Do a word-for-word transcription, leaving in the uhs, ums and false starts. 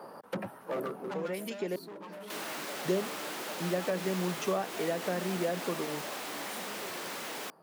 Oraindik ere den irakasle multzoa erakarri beharko dugu.